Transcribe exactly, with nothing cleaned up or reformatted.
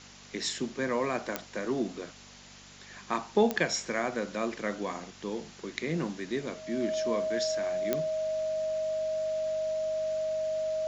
e superò la tartaruga. A poca strada dal traguardo, poiché non vedeva più il suo avversario,